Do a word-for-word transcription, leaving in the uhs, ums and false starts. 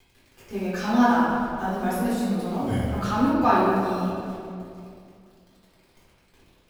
되게 강하다라는 말씀해 주신 것처럼 네. 감욕과 욕이